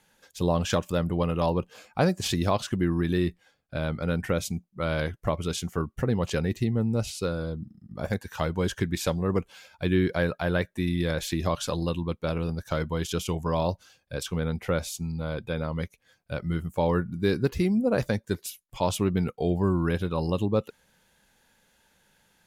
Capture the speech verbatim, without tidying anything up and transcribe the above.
it's a long shot for them to win it all. But I think the Seahawks could be really um, an interesting uh, proposition for pretty much any team in this. Uh, I think the Cowboys could be similar, but I do I, I like the uh, Seahawks a little bit better than the Cowboys just overall. Uh, it's going to be an interesting uh, dynamic uh, moving forward. The the team that I think that's possibly been overrated a little bit